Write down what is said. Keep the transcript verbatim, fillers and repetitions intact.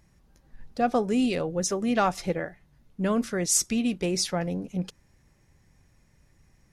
Davalillo was a leadoff hitter, known for his speedy base running and